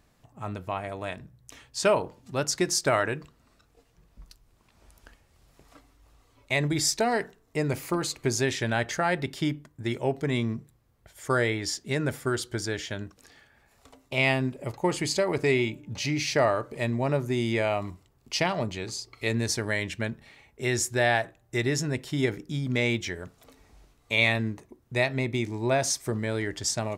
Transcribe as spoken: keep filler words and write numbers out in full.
on the violin. So let's get started. And we start in the first position. I tried to keep the opening phrase in the first position. And of course we start with a G sharp, and one of the um, challenges in this arrangement is that it is in the key of E major, and that may be less familiar to some of